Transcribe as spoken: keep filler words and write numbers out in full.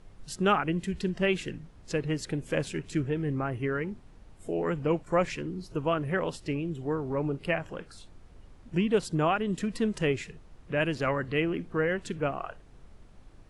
not into temptation, said his confessor to him in my hearing, for, though Prussians, the von Harrelsteins were Roman Catholics. Lead us not into temptation. That is our daily prayer to God.